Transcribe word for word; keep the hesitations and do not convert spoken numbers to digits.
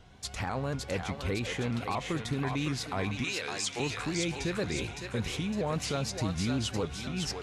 talent, education, opportunities, ideas, or creativity. And he wants us to use what he's